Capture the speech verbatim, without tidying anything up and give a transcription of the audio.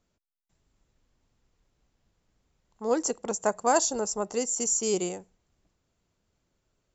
мультик простоквашино смотреть все серии